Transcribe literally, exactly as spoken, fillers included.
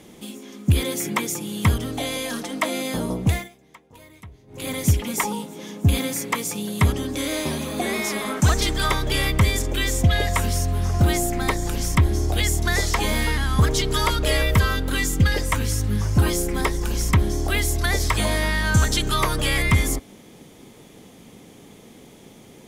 What you gon' get this Christmas? Christmas, Christmas, Christmas, yeah. What you gon' get for Christmas? Christmas, Christmas, Christmas, Christmas, yeah. What you gon' get this?